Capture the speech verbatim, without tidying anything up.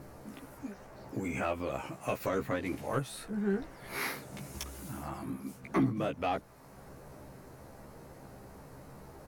we have a, a firefighting force. Mm-hmm. Um, but back